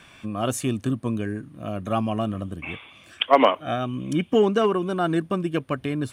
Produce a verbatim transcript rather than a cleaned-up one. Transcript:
அரசியல் திருப்பங்கள் ட்ராமாலாம் நடந்திருக்கு. ஆமாம். இப்போ வந்து அவர் வந்து நான் நிர்பந்திக்கப்பட்டேன்னு